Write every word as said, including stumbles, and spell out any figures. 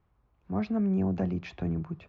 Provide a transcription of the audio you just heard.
можно мне удалить что нибудь